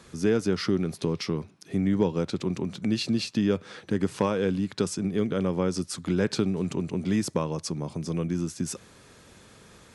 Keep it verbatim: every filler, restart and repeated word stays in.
sehr, sehr schön ins Deutsche hinüberrettet und, und nicht, nicht die, der Gefahr erliegt, das in irgendeiner Weise zu glätten und, und, und lesbarer zu machen, sondern dieses, dieses